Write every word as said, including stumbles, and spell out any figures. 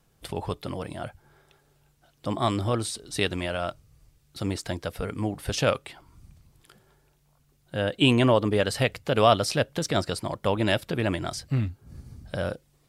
två sjuttonåringar. De anhölls sedermera som misstänkta för mordförsök. Eh, ingen av dem begärdes häktade och alla släpptes ganska snart, dagen efter vill jag minnas. Mm. Eh,